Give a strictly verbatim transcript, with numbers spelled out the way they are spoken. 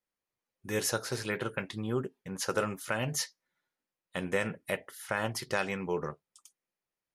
Their success later continued in southern France and then at the France-Italian border.